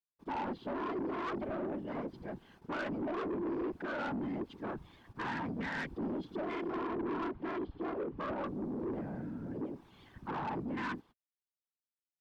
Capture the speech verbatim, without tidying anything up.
Пошла дружечка, подводниконечка, а як іще нема, та ще й погуляє. А я